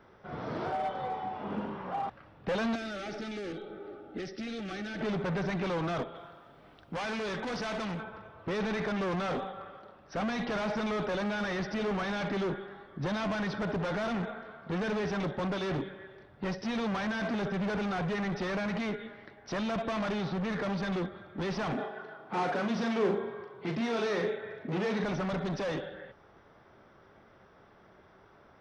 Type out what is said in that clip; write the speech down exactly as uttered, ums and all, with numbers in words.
తెలంగాణ రాష్ట్రంలో ఎస్టీలు మైనార్టీలు పెద్ద సంఖ్యలో ఉన్నారు. వారిలో ఎక్కువ శాతం పేదరికంలో ఉన్నారు. సమైక్య రాష్ట్రంలో తెలంగాణ ఎస్టీలు మైనార్టీలు జనాభా నిష్పత్తి ప్రకారం రిజర్వేషన్లు పొందలేదు. ఎస్టీలు మైనార్టీల స్థితిగతులను అధ్యయనం చేయడానికి చెల్లప్ప మరియు సుధీర్ కమిషన్లు వేశాం. ఆ కమిషన్లు ఇటీవలే నివేదికలు సమర్పించాయి.